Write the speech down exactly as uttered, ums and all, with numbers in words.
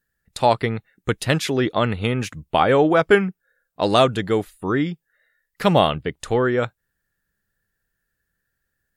talking, potentially unhinged bioweapon? Allowed to go free? Come on, Victoria.